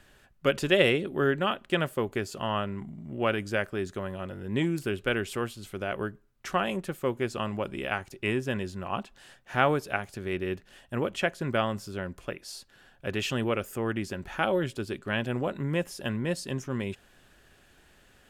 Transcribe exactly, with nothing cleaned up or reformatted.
But today, we're not going to focus on what exactly is going on in the news. There's better sources for that. We're trying to focus on what the act is and is not, how it's activated, and what checks and balances are in place. Additionally, what authorities and powers does it grant, and what myths and misinformation